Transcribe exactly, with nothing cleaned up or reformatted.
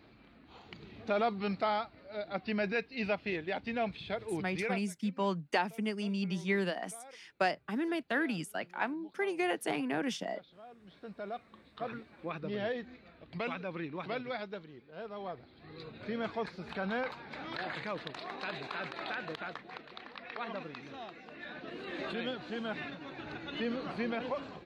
My twenties people definitely need to hear this. But I'm in my thirties. Like, I'm pretty good at saying no to shit. واحد ابريل قبل واحد ابريل هذا واضح فيما يخص السكانات كوكب تعدى تعدى تعدى تعدى واحد ابريل فيما فيما فيما فيما